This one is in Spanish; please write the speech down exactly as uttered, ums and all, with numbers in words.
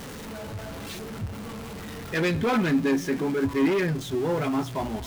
Eventualmente se convertiría en su obra más famosa.